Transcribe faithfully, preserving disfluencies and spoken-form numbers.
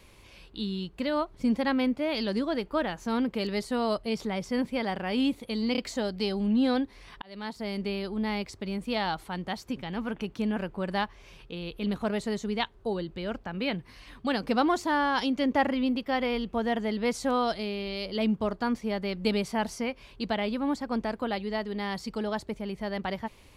Y creo, sinceramente, lo digo de corazón, que el beso es la esencia, la raíz, el nexo de unión, además eh, de una experiencia fantástica, ¿no? Porque ¿quién no recuerda eh, el mejor beso de su vida o el peor también? Bueno, que vamos a intentar reivindicar el poder del beso, eh, la importancia de, de besarse, y para ello vamos a contar con la ayuda de una psicóloga especializada en parejas.